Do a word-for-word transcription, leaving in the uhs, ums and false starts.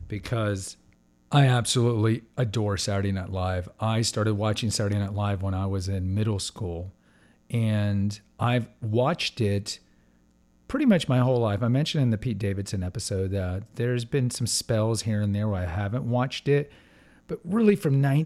because I absolutely adore Saturday Night Live. I started watching Saturday Night Live when I was in middle school, and I've watched it pretty much my whole life. I mentioned in the Pete Davidson episode that there's been some spells here and there where I haven't watched it, but really from nineteen